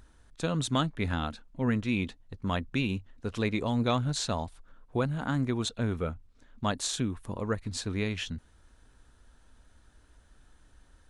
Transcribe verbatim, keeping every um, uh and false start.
Terms might be had, or indeed it might be that Lady Ongar herself, when her anger was over, might sue for a reconciliation.